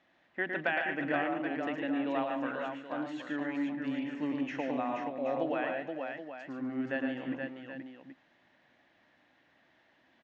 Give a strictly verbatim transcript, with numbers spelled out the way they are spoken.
Here at the back of the gun, we'll take the needle out first, unscrewing the fluid control nozzle all the way to remove that needle.